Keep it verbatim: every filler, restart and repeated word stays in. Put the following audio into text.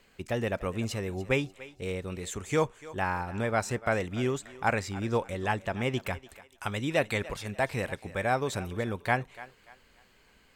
capital de la provincia de Hubei, eh, donde surgió la nueva cepa del virus, ha recibido el alta médica, a medida que el porcentaje de recuperados a nivel local